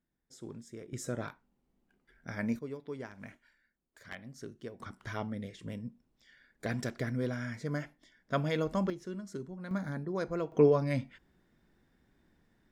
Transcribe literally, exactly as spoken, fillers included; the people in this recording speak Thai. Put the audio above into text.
สูญเสียอิสระอันนี้เขายกตัวอย่างนะขายหนังสือเกี่ยวกับ time management การจัดการเวลาใช่ไหมทำให้เราต้องไปซื้อหนังสือพวกนั้นมาอ่านด้วยเพราะเรากลัวไง